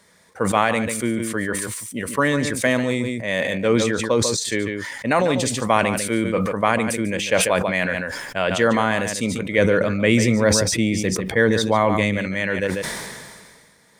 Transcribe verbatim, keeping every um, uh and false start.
providing food for your your friends, your family, and, and those you're closest to, and not only just providing food, but providing food in a chef-like manner. Uh, Jeremiah and his team put together amazing recipes. They prepare this wild game in a manner that